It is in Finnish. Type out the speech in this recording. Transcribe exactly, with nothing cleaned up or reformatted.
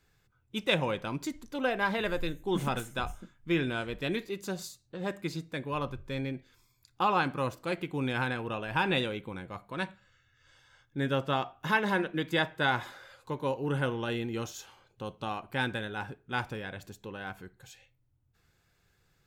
itse hoitaa. Mutta sitten tulee nämä helvetin Coulthardit ja Villeneuvet. Ja nyt itse asiassa hetki sitten, kun aloitettiin, niin Alain Prost, kaikki kunnia hänen uralleen, hän ei ole ikuinen kakkonen. Niin tota, hänhän nyt jättää koko urheilulajin, jos tota, käänteinen lähtöjärjestys tulee F yksi.